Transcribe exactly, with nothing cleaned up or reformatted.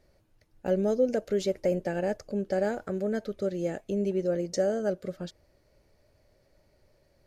El mòdul de projecte integrat comptarà amb una tutoria individualitzada del professor.